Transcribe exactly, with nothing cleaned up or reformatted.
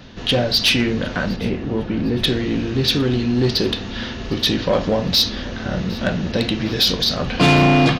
jazz tune, and it will be literally literally littered with two five ones, and, and they give you this sort of sound.